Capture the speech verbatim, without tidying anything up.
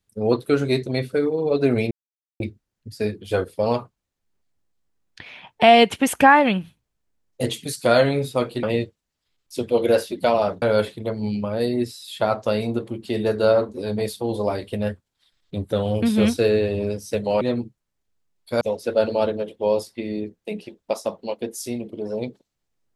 O outro que eu joguei também foi o Elden Ring. Você já ouviu falar? É tipo Skyrim. É tipo Skyrim, só que aí, se o progresso fica lá. Cara, eu acho que ele é mais chato ainda porque ele é da é meio Souls-like, né? Então, se Uhum. você, você morre, então você vai numa arena de boss que tem que passar por uma cutscene, por exemplo.